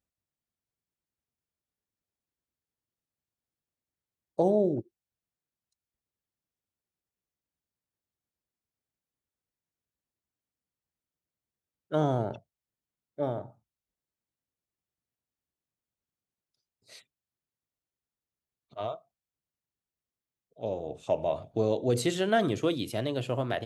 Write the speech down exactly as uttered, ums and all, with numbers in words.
哦，嗯嗯，啊。哦，好吧，我我其实那你说以前那个时候买